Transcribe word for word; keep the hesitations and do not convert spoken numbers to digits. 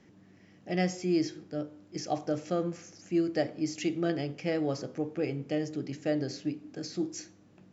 N S C is the is of the firm view that its treatment and care was appropriate intends to defend the suit the suits